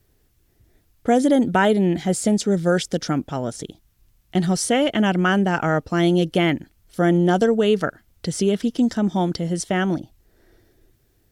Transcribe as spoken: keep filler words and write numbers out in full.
President Biden has since reversed the Trump policy, and Jose and Armanda are applying again for another waiver to see if he can come home to his family.